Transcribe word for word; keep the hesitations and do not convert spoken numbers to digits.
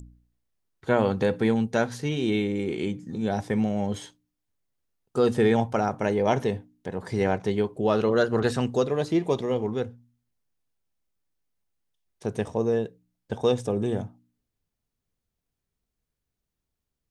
Claro, te pillo un taxi y, y hacemos, coincidimos para, para llevarte. Pero es que llevarte yo cuatro horas, porque son cuatro horas ir, cuatro horas volver. O sea, te jode, te jodes todo el día.